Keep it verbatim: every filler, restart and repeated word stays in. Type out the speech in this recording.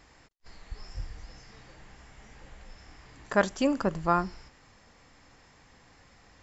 картинка два